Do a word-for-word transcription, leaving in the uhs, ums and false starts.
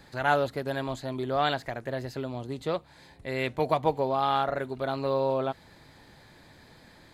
grados que tenemos en Bilbao, en las carreteras ya se lo hemos dicho, eh, poco a poco va recuperando la...